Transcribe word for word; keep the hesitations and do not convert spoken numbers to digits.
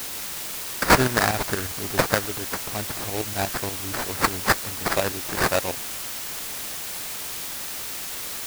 Soon after, they discovered its plentiful natural resources and decided to settle.